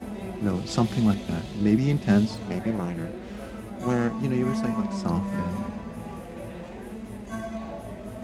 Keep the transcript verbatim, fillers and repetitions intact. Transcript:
You know, something like that. Maybe intense, maybe minor, where, you know, you were saying like soften